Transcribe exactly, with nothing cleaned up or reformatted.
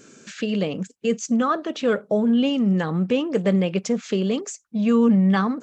feelings, it's not that you're only numbing the negative feelings, you numb